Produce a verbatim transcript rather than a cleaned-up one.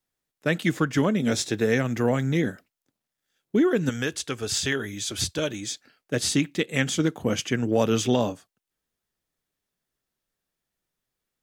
Thank you for joining us today on Drawing Near. We are in the midst of a series of studies that seek to answer the question, what is love?